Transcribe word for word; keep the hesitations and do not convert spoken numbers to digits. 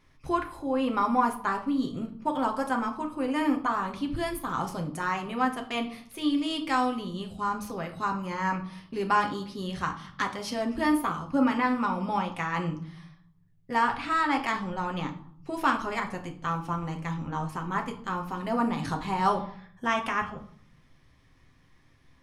พูดคุยเมาท์มอยสไตล์ผู้หญิงพวกเราก็จะมาพูดคุยเรื่องต่างๆที่เพื่อนสาวสนใจไม่ว่าจะเป็นซีรีส์เกาหลีความสวยความงามหรือบาง อี พี ค่ะอาจจะเชิญเพื่อนสาวเพื่อมานั่งเมาท์มอยกันแล้วถ้ารายการของเราเนี่ยผู้ฟังเขาอยากจะติดตามฟังรายการของเราสามารถติดตามฟังได้วันไหนคะแพลวรายการของ